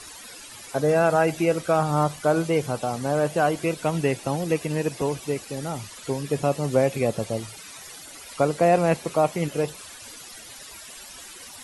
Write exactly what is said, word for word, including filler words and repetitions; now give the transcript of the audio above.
अरे यार आईपीएल का हाँ कल देखा था मैं। वैसे आईपीएल कम देखता हूँ लेकिन मेरे दोस्त देखते हैं ना, तो उनके साथ मैं बैठ गया था कल। कल का यार मैच तो काफी इंटरेस्ट